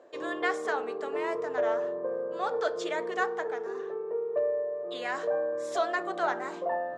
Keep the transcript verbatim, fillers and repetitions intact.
自分らしさを認め合えたならもっと気楽だったかな。いや、そんなことはない。